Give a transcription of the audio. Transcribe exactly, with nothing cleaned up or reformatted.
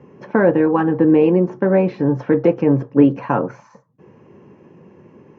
Further one of the main inspirations for Dickens' Bleak House.